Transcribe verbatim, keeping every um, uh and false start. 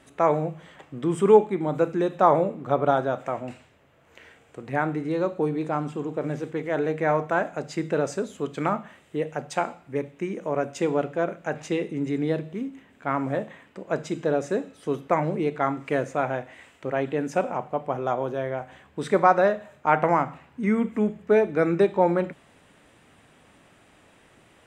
हूँ, दूसरों की मदद लेता हूँ, घबरा जाता हूँ। तो ध्यान दीजिएगा, कोई भी काम शुरू करने से पहले क्या होता है, अच्छी तरह से सोचना। ये अच्छा व्यक्ति और अच्छे वर्कर, अच्छे इंजीनियर की काम है। तो अच्छी तरह से सोचता हूँ ये काम कैसा है, तो राइट आंसर आपका पहला हो जाएगा। उसके बाद है आठवां, यूट्यूब पे गंदे कमेंट